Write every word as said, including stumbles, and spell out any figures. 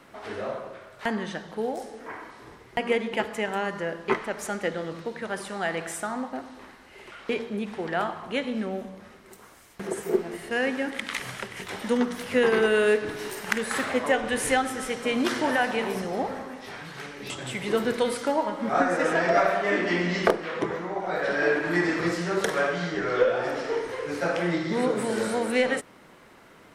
Anne Jacot. Magali Carterade est absente, elle donne procuration à Alexandre. Et Nicolas Guérino. C'est la feuille. Donc, euh, le secrétaire de séance, c'était Nicolas Guérino. Tu lui donnes ton score? Ah, c'est ça. Elle a fini avec Émilie bonjour. Elle voulait des précisions sur la vie euh, de cet après-midi. Vous, vous, vous verrez.